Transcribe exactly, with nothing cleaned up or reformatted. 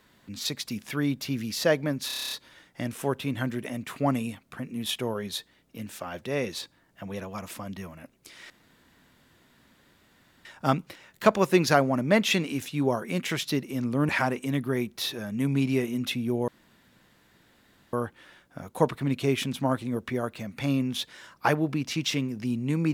sixty-three T V segments, and one thousand four hundred twenty print news stories in five days. And we had a lot of fun doing it. Um, a couple of things I want to mention. If you are interested in learning how to integrate uh, new media into your uh, corporate communications, marketing, or P R campaigns, I will be teaching the new media